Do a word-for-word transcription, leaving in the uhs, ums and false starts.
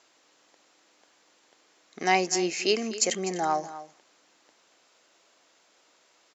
найди фильм терминал